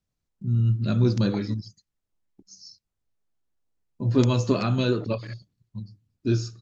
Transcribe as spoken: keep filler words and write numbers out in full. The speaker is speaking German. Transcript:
Hm, na, muss man, weil sonst. Und vor allem, wenn du einmal drauf. Das